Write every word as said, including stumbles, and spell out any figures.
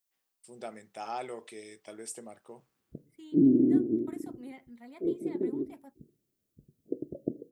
fundamental o que tal vez te marcó? Sí, no, por eso, mira, en realidad te hice la pregunta y después